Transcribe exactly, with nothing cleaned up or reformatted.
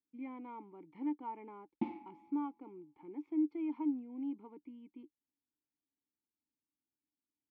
मूल्यानां वर्धनकारणात् अस्माकं धनसञ्चयः न्यूनीभवति इति।